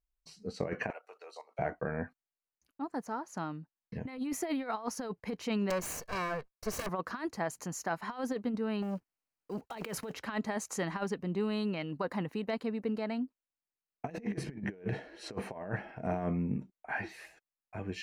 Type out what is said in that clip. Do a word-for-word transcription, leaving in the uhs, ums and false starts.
So I kind of put those on the back burner. Oh, that's awesome. Yeah. Now, you said you're also pitching this uh, to several contests and stuff. How has it been doing? I guess which contests and how has it been doing and what kind of feedback have you been getting? I think it's been good so far. Um, I I was